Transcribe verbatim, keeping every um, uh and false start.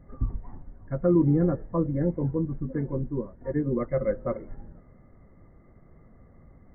Katalunian aspaldian konpondu zuten kontua, eredu bakarra ezarriz.